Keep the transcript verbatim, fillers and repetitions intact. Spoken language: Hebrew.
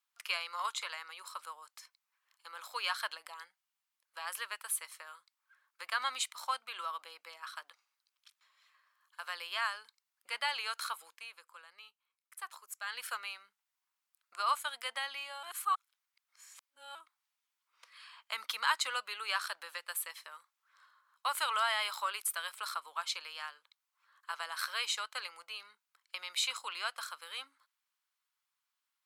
כי האימהות שלהם היו חברות. הם הלכו יחד לגן, ואז לבית הספר, וגם המשפחות בילו הרבה ביחד. אבל אייל גדל להיות חברותי וקולני, קצת חוצפן לפעמים, ועופר גדל להיות... איפה? הם כמעט שלא בילו יחד בבית הספר. עופר לא היה יכול להצטרף לחבורה של אייל, אבל אחרי שעות הלימודים הם המשיכו להיות החברים